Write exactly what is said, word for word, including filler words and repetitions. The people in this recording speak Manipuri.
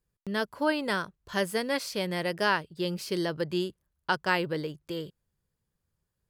ꯅꯈꯣꯏꯅ ꯐꯖꯅ ꯁꯦꯟꯅꯔꯒ ꯌꯦꯡꯁꯤꯜꯂꯕꯗꯤ ꯑꯀꯥꯏꯕ ꯂꯩꯇꯦ꯫